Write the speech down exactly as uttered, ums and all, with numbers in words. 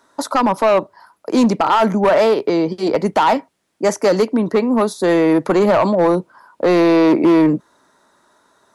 også kommer for egentlig bare at lure af, øh, hey, er det dig? Jeg skal lægge mine penge hos øh, på det her område. Øh, øh,